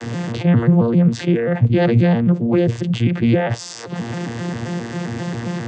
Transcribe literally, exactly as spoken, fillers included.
Cameron Williams here, yet again with G P S.